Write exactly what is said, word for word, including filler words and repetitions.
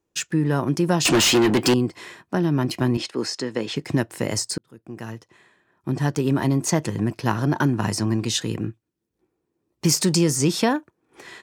Spüler und die Waschmaschine bedient, weil er manchmal nicht wusste, welche Knöpfe es zu drücken galt, und hatte ihm einen Zettel mit klaren Anweisungen geschrieben. »Bist du dir sicher?«